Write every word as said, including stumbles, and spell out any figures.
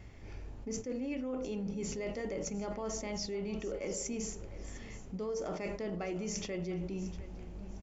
Mister Lee wrote in his letter that Singapore stands ready to assist those affected by this tragedy.